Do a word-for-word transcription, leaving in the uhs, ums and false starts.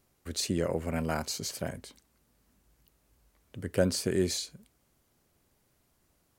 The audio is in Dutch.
profetieën over een laatste strijd. De bekendste is